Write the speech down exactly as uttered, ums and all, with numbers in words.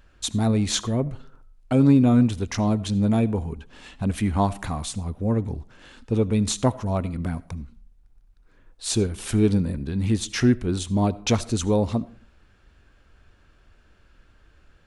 Smelly scrub, only known to the tribes in the neighbourhood and a few half-castes like Warrigal that have been stock riding about them. Sir Ferdinand and his troopers might just as well hunt